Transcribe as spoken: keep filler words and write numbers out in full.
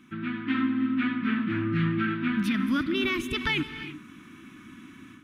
जब वो अपने रास्ते पर